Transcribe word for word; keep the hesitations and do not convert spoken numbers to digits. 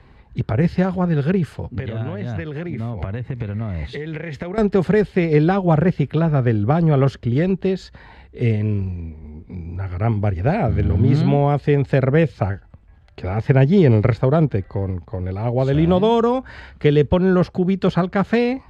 Y parece agua del grifo, pero ya, no ya. es del grifo. No, parece, pero no es. El restaurante ofrece el agua reciclada del baño a los clientes en una gran variedad. De lo uh-huh. mismo hacen cerveza, que la hacen allí en el restaurante con, con el agua sí. del inodoro, que le ponen los cubitos al café